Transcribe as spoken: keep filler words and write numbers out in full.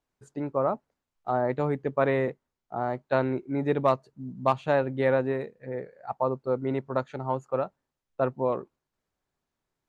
Testing করা। এটা হইতে পারে একটা নিজের বাসার গ্যারাজে আপাতত মিনি প্রোডাকশন হাউস করা, তারপর